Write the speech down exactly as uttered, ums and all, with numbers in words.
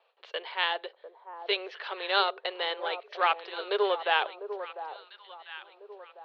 and had things coming up, and then like dropped in the middle of that